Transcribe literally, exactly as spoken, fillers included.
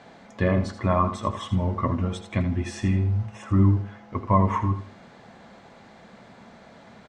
Dense clouds of smoke or dust can be seen through a powerful